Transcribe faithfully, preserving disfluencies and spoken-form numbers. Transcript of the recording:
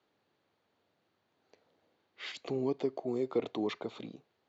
что такое картошка фри